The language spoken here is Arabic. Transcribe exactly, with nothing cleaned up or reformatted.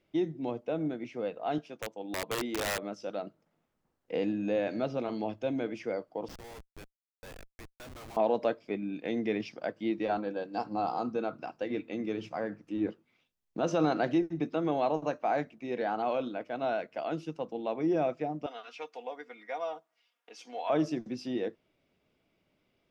اكيد مهتم بشويه انشطه طلابيه مثلا، ال- مثلا مهتم بشويه كورسات، مهاراتك في الانجليش اكيد يعني، لان احنا عندنا بنحتاج الانجليش في حاجات كتير. مثلا اكيد بتنمي مهاراتك في حاجات كتير. يعني هقول لك انا كأنشطة طلابية، في عندنا نشاط طلابي في الجامعة اسمه اي سي بي سي.